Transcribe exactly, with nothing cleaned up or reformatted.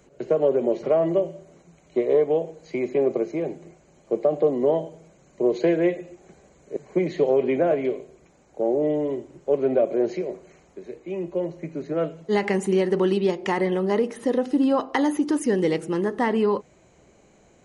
Estamos demostrando que Evo sigue siendo presidente. Por tanto, no procede el juicio ordinario con un orden de aprehensión. Es inconstitucional. La canciller de Bolivia, Karen Longarik, se refirió a la situación del exmandatario